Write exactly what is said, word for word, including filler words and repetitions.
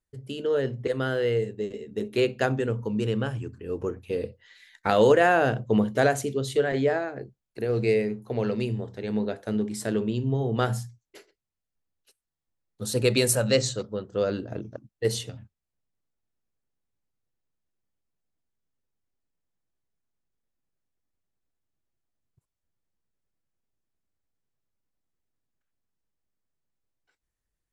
destino el tema de, de, de qué cambio nos conviene más, yo creo, porque ahora, como está la situación allá, creo que es como lo mismo, estaríamos gastando quizá lo mismo o más. No sé qué piensas de eso en cuanto al, al, al precio.